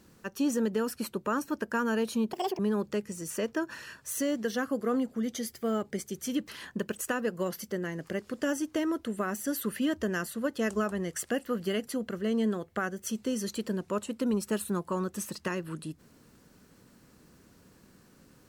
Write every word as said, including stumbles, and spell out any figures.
Земеделски стопанства, така наречените минало Т К З С-та, се държаха огромни количества пестициди. Да представя гостите най-напред по тази тема. Това са София Атанасова, тя е главен експерт в дирекция управление на отпадъците и защита на почвите, Министерство на околната среда и водите.